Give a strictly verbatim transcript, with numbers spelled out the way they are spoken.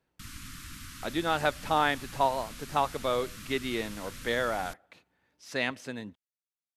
I do not have time to talk, to talk about Gideon or Barak, Samson and